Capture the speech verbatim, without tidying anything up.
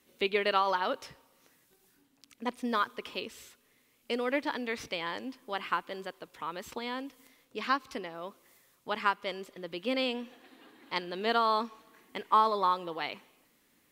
figured it all out. That's not the case. In order to understand what happens at the Promised Land, you have to know what happens in the beginning and in the middle and all along the way.